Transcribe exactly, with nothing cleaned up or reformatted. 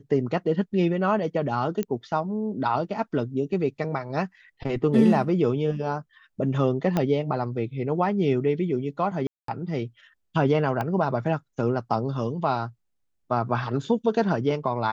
tìm cách để thích nghi với nó để cho đỡ cái cuộc sống, đỡ cái áp lực giữa cái việc cân bằng á. Thì tôi nghĩ là Ừ. ví dụ như ờ, bình thường cái thời gian bà làm việc thì nó quá nhiều đi, ví dụ như có thời gian rảnh thì thời gian nào rảnh của bà bà phải thật sự là tận hưởng và và và hạnh phúc với cái thời gian còn lại.